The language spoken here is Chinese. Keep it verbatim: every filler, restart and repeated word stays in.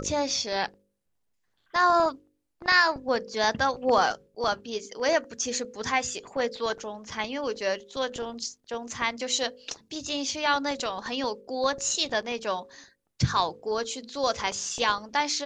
确实。那那我觉得我我比我也不其实不太喜会做中餐，因为我觉得做中中餐就是毕竟是要那种很有锅气的那种炒锅去做才香，但是